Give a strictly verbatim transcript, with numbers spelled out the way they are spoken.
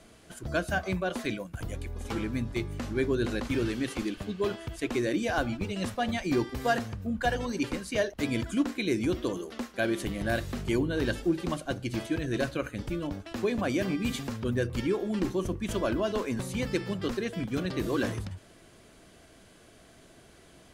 su casa en Barcelona, ya que posiblemente luego del retiro de Messi del fútbol se quedaría a vivir en España y ocupar un cargo dirigencial en el club que le dio todo. Cabe señalar que una de las últimas adquisiciones del astro argentino fue en Miami Beach, donde adquirió un lujoso piso valuado en siete punto tres millones de dólares.